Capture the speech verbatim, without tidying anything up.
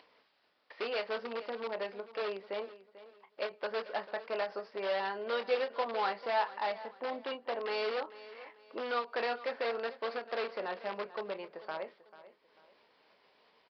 Sí, eso sí, muchas mujeres lo que dicen. Entonces, hasta que la sociedad no llegue como a ese, a ese punto intermedio, no creo que ser una esposa tradicional sea muy conveniente, ¿sabes?